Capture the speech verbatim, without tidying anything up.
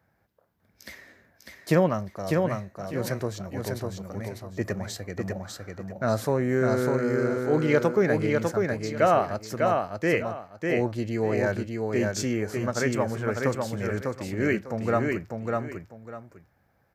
昨日なんか、昨日なんか四千頭身の後藤さんとかね出てましたけど、出てましたけども、そういうそういう大喜利が得意な芸人さんたちが集まって大喜利をやるっていち位、その中で一番面白い人を決めるっていう一本グランプリ、一本グランプリ。